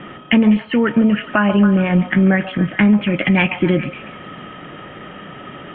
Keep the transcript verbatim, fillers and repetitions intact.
and an assortment of fighting men and merchants entered and exited.